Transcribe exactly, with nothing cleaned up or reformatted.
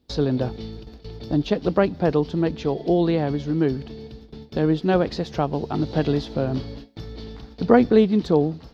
cylinder. Then check the brake pedal to make sure all the air is removed. There is no excess travel and the pedal is firm. The brake bleeding tool